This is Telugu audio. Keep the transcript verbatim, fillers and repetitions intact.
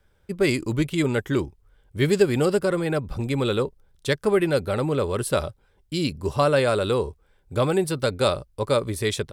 పై ఉబికియున్నట్లు వివిధ వినోదకరమైన భంగిమలలో చెక్కబడిన గణముల వరుస ఈ గుహాలయాలలో గమనించదగ్గ ఒక విశేషత.